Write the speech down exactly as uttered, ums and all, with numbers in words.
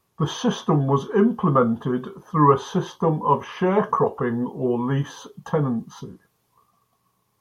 The system was implemented through a system of sharecropping or lease tenancy.